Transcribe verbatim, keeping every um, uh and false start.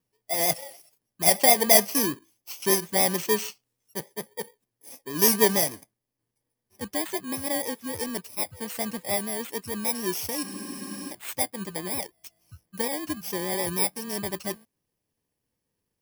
Uh, my father, that too, says pharmacist. Lose a minute. It doesn't matter if you're in the ten percent of earners or the menu shape. Step into the left. Then consider mapping into the top.